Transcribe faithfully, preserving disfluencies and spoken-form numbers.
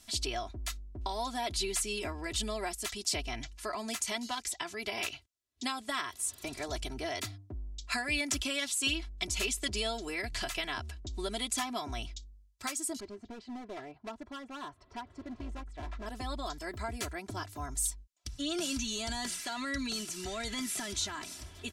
deal. All that juicy, original recipe chicken for only ten bucks every day. Now that's finger-licking good. Hurry into K F C and taste the deal we're cooking up. Limited time only. Prices and participation may vary while supplies last. Tax, tip, and fees extra. Not available on third-party ordering platforms. In Indiana, summer means more than sunshine. It's